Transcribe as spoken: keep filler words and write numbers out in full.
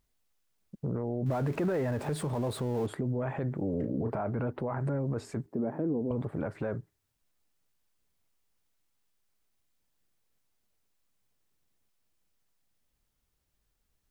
وبعد كده يعني تحسه خلاص هو اسلوب واحد و- وتعبيرات واحدة بس بتبقى حلوة برضه في الافلام.